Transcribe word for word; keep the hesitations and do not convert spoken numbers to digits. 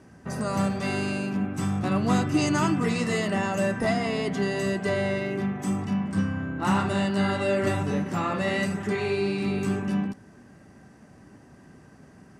On me, and I'm working on breathing out a page a day. I'm another of the common creed.